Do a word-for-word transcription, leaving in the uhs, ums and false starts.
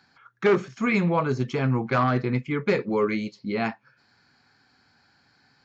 Go for three in one as a general guide, and if you're a bit worried, yeah,